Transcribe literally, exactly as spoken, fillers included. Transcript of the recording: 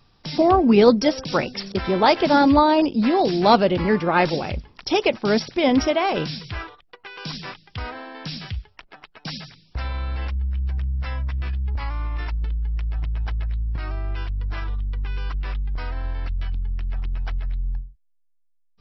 Four-wheel disc brakes. If you like it online, you'll love it in your driveway. Take it for a spin today.